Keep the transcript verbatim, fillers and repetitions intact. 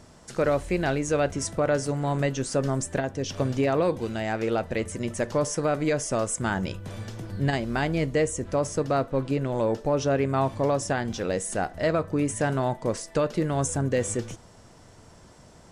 Skoro finalizovati sporazum o međusobnom strateškom dijalogu, najavila predsjednica Kosova Vjosa Osmani. Najmanje deset osoba poginulo u požarima oko Los Angelesa, evakuisano oko sto osamdeset